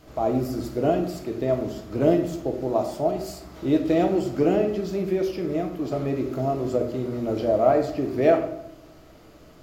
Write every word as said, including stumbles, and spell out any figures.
Países grandes, que temos grandes populações e temos grandes investimentos americanos aqui em Minas Gerais, tiveram